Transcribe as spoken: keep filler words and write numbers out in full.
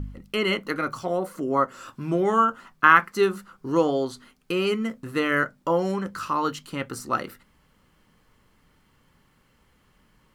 And in it, they're going to call for more active roles in their own college campus life.